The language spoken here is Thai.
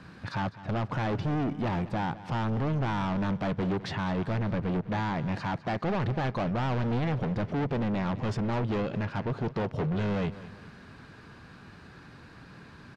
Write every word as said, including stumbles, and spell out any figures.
นะครับสำหรับใครที่อยากจะฟังเรื่องราวนำไปประยุกต์ใช้ก็นำไปประยุกต์ได้นะครับแต่ก็ต้องอธิบายก่อนว่าวันนี้เนี่ยผมจะพูดเป็นในแนว personal เยอะนะครับก็คือตัวผมเลย